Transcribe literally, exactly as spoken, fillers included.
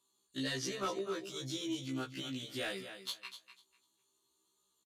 Lazima uwe kijijini Jumapili ijayo.